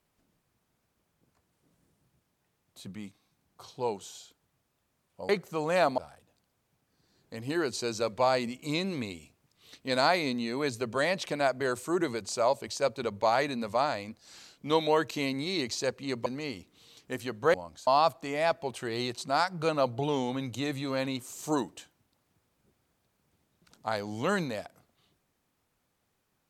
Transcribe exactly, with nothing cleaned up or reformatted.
to be close. Take the lamb. And here it says, abide in me, and I in you, as the branch cannot bear fruit of itself, except it abide in the vine, no more can ye, except ye abide in me. If you break off the apple tree, it's not going to bloom and give you any fruit. I learned that.